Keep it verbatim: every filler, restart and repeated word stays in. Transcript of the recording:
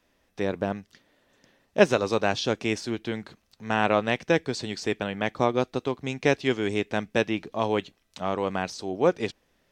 térben. Ezzel az adással készültünk mára nektek. Köszönjük szépen, hogy meghallgattatok minket. Jövő héten pedig, ahogy arról már szó volt, és